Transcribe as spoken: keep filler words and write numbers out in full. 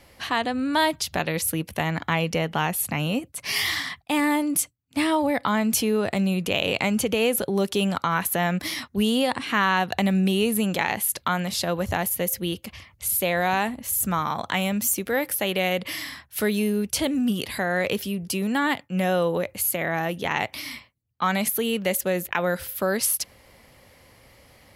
Had a much better sleep than I did last night. And now we're on to a new day, and today's looking awesome. We have an amazing guest on the show with us this week, Sarah Small. I am super excited for you to meet her. If you do not know Sarah yet, honestly, this was our first